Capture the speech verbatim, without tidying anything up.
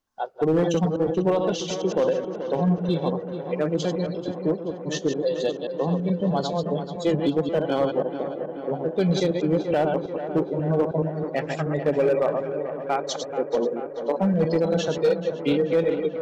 আর পরিবেশ যখন প্রতিকূলতার সৃষ্টি করে তখন কি হবে এটা বোঝা কিন্তু একটু মুশকিল হয়ে যায়। তখন কিন্তু মাঝে মাঝে নিজের বিবেকটা ব্যবহার করতে হয় এবং হয়তো নিজের বিবেকটা একটু অন্যরকম অ্যাকশন নিতে বলে বা কাজ করতে বলে, তখন নৈতিকতার সাথে বিবেকের